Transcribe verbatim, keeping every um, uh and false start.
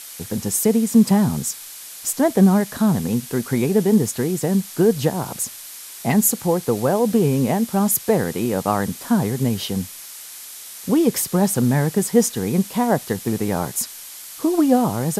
into cities and towns, strengthen our economy through creative industries and good jobs, and support the well-being and prosperity of our entire nation. We express America's history and character through the arts, who we are as a